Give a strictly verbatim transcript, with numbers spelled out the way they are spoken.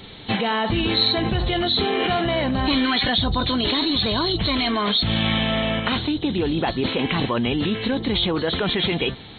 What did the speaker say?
Gadis, el precio no es un problema. En nuestras oportunidades de hoy tenemos aceite de oliva virgen Carbonell litro, tres euros con sesenta y cinco.